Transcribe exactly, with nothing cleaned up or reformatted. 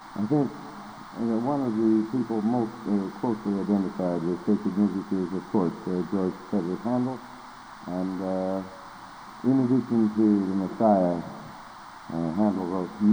I think uh, one of the people most uh, closely identified with sacred music is, of course, uh, George Frederick Handel. And uh, in addition to the Messiah, uh, Handel wrote